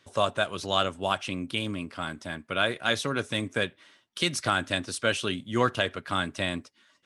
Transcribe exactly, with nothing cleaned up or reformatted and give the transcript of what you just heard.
thought that was a lot of watching gaming content, but I, I sort of think that kids content, especially your type of content,